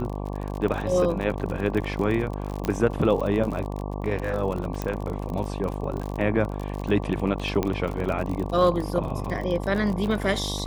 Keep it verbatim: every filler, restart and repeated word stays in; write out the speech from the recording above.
دي بحس اه ان هي بتبقى هيدك شويه، وبالذات في لو ايام اجازه ولا مسافر في مصيف ولا حاجه، تلاقي تليفونات الشغل شغاله عادي جدا. اه بالظبط، لا هي فعلا دي ما فيهاش